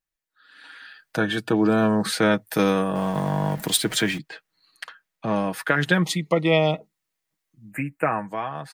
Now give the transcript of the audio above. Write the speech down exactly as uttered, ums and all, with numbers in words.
Takže to budeme muset uh, prostě přežít. Uh, v každém případě vítám vás